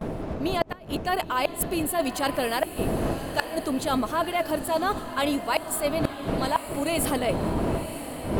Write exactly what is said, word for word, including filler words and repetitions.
मी आता इतर I S Pincha विचार करणार आहे, कारण तुमच्या महागड्या खर्चानं आणि वाईट सेवेनं मला पुरे झालंय.